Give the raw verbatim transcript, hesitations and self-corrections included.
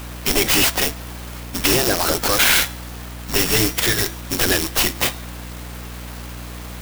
il existait, bien avant le Koch, des véhicules de même type.